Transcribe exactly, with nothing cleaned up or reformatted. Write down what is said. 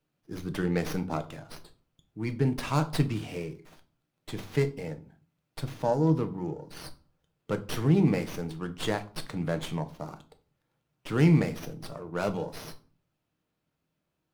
is the Dream Mason Podcast. We've been taught to behave, to fit in, to follow the rules, but Dream Masons reject conventional thought. Dream Masons are rebels.